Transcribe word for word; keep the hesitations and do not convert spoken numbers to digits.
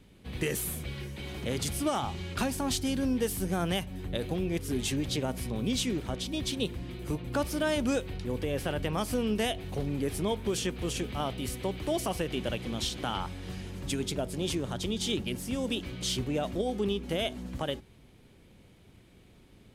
です。えー、実は解散しているんですがね、えー、今月じゅういちがつのにじゅうはちにちに復活ライブ予定されてますんで、今月のプッシュプッシュアーティストとさせていただきました。じゅういちがつにじゅうはちにち月曜日、渋谷オーブにてパレット